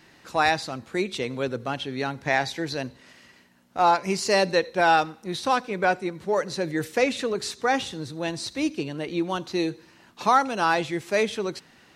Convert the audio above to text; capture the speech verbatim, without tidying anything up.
class on preaching with a bunch of young pastors, and uh, he said that um, he was talking about the importance of your facial expressions when speaking, and that you want to harmonize your facial expressions